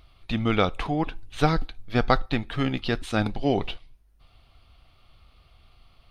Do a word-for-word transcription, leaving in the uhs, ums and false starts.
Die Müller tot, sagt, wer backt dem König jetzt sein Brot?